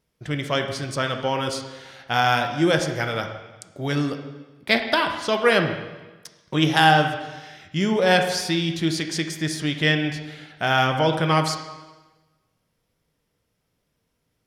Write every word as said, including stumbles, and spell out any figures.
twenty-five percent sign up bonus. Uh, U S and Canada will get that. So Graham, we have U F C two sixty-six this weekend. Uh, Volkanovski